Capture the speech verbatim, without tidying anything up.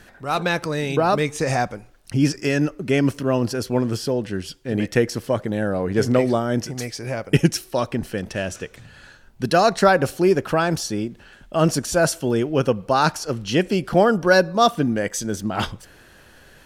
Rob McElhenney Rob, makes it happen. He's in Game of Thrones as one of the soldiers, and he takes a fucking arrow. He has he no makes, lines. He it's, makes it happen. It's fucking fantastic. The dog tried to flee the crime scene unsuccessfully with a box of Jiffy cornbread muffin mix in his mouth.